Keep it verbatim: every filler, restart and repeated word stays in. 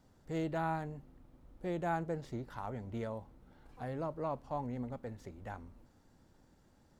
เพดานเพดานเป็นสีขาวอย่างเดียวไอ้รอบๆห้องนี้มันก็เป็นสีดำ